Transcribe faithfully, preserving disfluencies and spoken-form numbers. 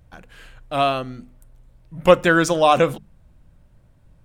Um, but there is a lot of